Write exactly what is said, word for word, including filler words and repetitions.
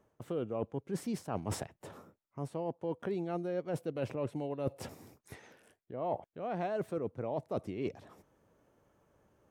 föredrag på precis samma sätt. Han sa på klingande Västerbergslagsmål att ja, jag är här för att prata till er.